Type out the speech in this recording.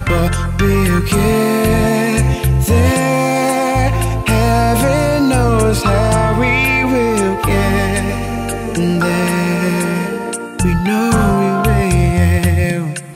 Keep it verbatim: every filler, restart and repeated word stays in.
But we'll get there. Heaven knows how we will get there. We know we will.